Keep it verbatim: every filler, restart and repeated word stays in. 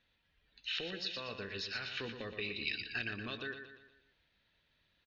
Ford's father is Afro-Barbadian and her mother